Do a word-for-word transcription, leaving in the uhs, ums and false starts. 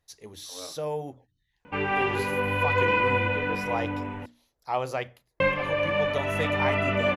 It was oh, wow. so, it was fucking rude. It was like, I was like, I hope people don't think I did that.